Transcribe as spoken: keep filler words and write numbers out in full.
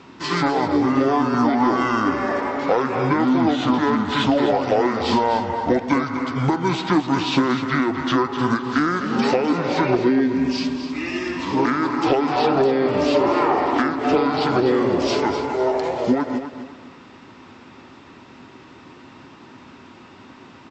Shut one I never objected to Kaizen, but the Minister Visagi objected to eight thousand homes. eight thousand homes. eight thousand homes. What?